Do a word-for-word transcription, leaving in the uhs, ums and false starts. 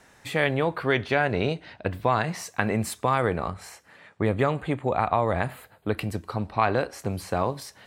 Sharing your career journey, advice and inspiring us. We have young people at R F looking to become pilots themselves,